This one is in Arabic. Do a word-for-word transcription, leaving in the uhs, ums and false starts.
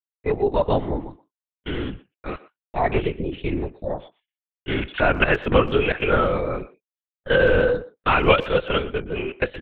يبقوا بابا وماما. عجبتني الكلمة بصراحة. ساعات بحس برضه إن إحنا آه مع الوقت مثلا بنقسم